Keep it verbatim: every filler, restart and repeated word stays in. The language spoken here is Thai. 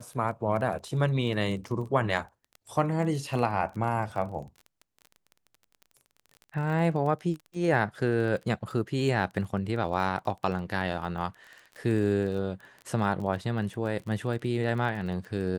สมาร์ตวอทช์อะที่มันมีในทุกๆวันเนี่ยค่อนข้างที่ฉลาดมากครับผมใช่เพราะว่าพี่อ่ะคืออย่างคือพี่อ่ะเป็นคนที่แบบว่าออกกำลังกายอยู่แล้วเนาะคือสมาร์ทวอทช์เนี่ยมันช่วยมันช่วยพี่ได้มากอย่างหนึ่งคือ